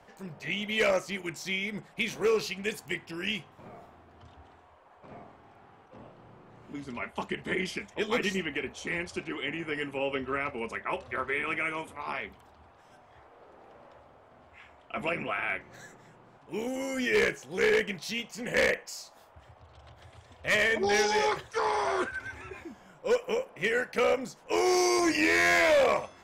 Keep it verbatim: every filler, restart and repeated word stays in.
From DiBiase, it would seem. He's relishing this victory. Losing my fucking patience. It looks... I didn't even get a chance to do anything involving grapple. It's like, oh, you're really gonna go flying. I blame lag. Ooh, yeah, it's leg and cheats and hex. And there they... Oh, oh, here it comes. Ooh, yeah!